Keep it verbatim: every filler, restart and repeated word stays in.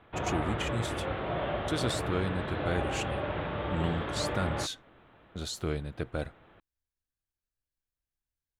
що вічність – це застояне теперішнє, нунк станц, застояне тепер.